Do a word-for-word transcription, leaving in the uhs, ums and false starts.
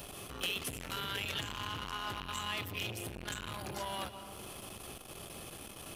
It's my life, it's now what